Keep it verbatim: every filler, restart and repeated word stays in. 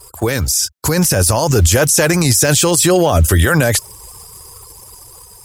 Quince. Quince has all the jet-setting essentials you'll want for your next